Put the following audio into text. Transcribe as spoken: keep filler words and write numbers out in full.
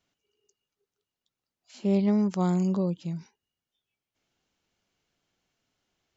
фильм ван гоги